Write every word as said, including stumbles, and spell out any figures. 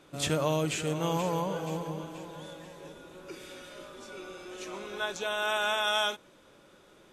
چه آشنا چون نجم